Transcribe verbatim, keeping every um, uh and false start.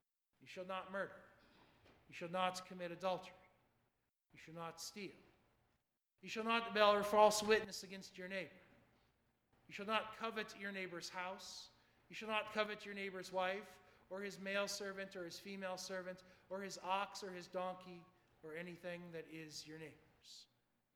You shall not murder. You shall not commit adultery. You shall not steal. You shall not bear false witness against your neighbor. You shall not covet your neighbor's house. You shall not covet your neighbor's wife, or his male servant, or his female servant, or his ox, or his donkey, or anything that is your neighbor's.